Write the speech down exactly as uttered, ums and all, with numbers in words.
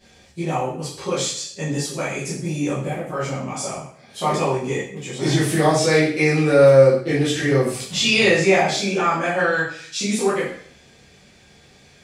you know, was pushed in this way to be a better version of myself. So I totally get what you're saying. Is your fiance in the industry of... She is, yeah. She um, met her... She used to work at